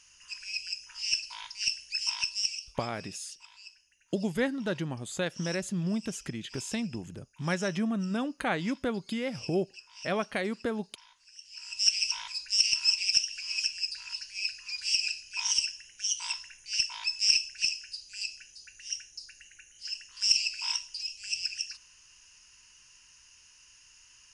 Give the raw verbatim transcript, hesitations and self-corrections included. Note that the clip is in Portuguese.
Pares. O governo da Dilma Rousseff merece muitas críticas, sem dúvida, mas a Dilma não caiu pelo que errou, ela caiu pelo que...